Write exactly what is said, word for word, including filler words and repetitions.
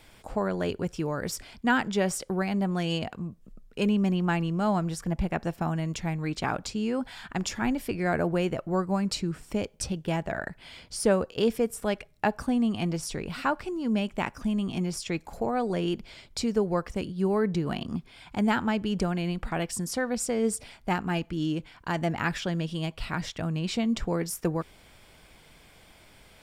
correlate with yours, not just randomly any, mini, miny, mo, I'm just going to pick up the phone and try and reach out to you. I'm trying to figure out a way that we're going to fit together. So if it's like a cleaning industry, how can you make that cleaning industry correlate to the work that you're doing? And that might be donating products and services. That might be uh, them actually making a cash donation towards the work.